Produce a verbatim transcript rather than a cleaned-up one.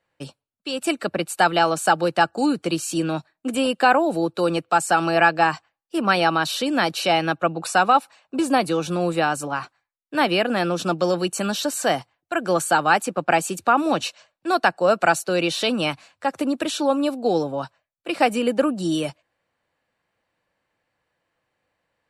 Петелька представляла собой такую трясину, где и корова утонет по самые рога, и моя машина, отчаянно пробуксовав, безнадежно увязла. Наверное, нужно было выйти на шоссе, проголосовать и попросить помочь, но такое простое решение как-то не пришло мне в голову. Приходили другие.